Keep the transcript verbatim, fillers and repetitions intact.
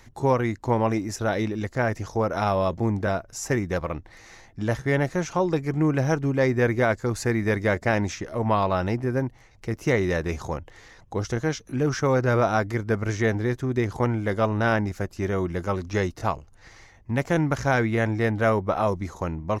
کۆڕی کۆمەڵی ئیسرائیل لە کاتی خۆر ئاوابووندا سەری دەبڕن. لە خوێنەکەش هەڵدەگرن و لە هەردوو لای دەرگاکە و سەری دەرگاکانیشی ئەو ماڵانەی دەدەن کە تیایدا دەیخۆن. گۆشتەکەش لەو شەوەدا بە ئاگر دەبرژێنرێت و دەیخۆن لەگەڵ نانی فەتیرە و لەگەڵ جای تاڵ. نەکەن بە خاویان لێنرا و بە ئاو بیخۆن،